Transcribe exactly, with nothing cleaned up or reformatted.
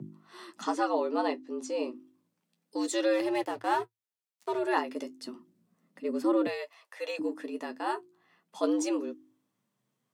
가사가 얼마나 예쁜지 우주를 헤매다가 서로를 알게 됐죠. 그리고 서로를 그리고 그리다가 번진 물